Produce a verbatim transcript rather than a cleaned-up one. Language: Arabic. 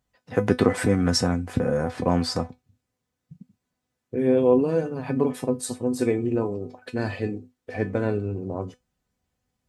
تحب تروح فين مثلا في فرنسا؟ إيه والله أنا بحب أروح فرنسا. فرنسا جميلة وأكلها حلو. بحب أنا المعجب